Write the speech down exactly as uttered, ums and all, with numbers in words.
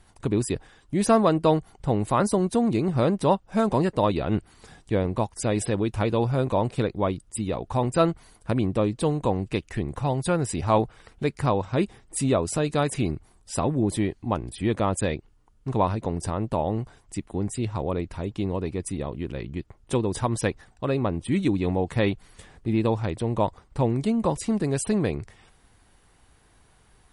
佢表示，雨傘運動同反送中影響咗香港一代人，讓國際社會睇到香港竭力為自由抗爭，喺面對中共極權擴張嘅時候，力求喺自由世界前守護住民主嘅價值。佢話喺共產黨接管之後，我哋睇見我哋嘅自由越嚟越遭到侵蝕，我哋民主遙遙無期。呢啲都係中國同英國簽訂嘅聲明。